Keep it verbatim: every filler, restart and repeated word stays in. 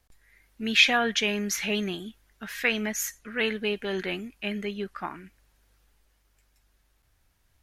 Michel James Haynie, a famous railway building in the Yukon.